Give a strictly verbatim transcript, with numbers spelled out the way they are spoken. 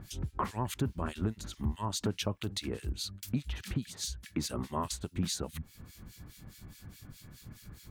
crafted by Lindt's master chocolatiers. Each piece is a masterpiece of